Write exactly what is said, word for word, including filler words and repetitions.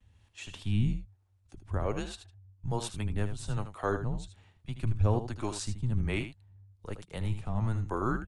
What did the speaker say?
Should he, the proudest, most magnificent of cardinals, be compelled to go seeking a mate like any common bird?